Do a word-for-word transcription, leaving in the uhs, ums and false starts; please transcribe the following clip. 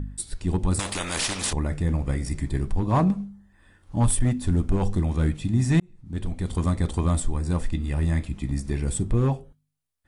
qui représente la machine sur laquelle on va exécuter le programme. Ensuite, le port que l'on va utiliser. Mettons quatre-vingts quatre-vingts sous réserve qu'il n'y ait rien qui utilise déjà ce port.